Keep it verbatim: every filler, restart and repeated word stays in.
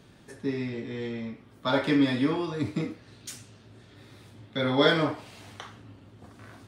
este, eh, para que me ayuden. Pero bueno,